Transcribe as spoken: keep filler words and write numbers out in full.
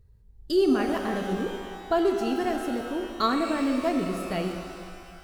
ఈ మడ అడవులు పలు జీవరాశులకు ఆనవాలంగా నిలుస్తాయి.